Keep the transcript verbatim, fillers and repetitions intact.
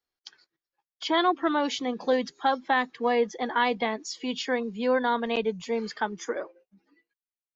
Channel promotion includes pub factoids and idents featuring viewer-nominated Dreams Come True.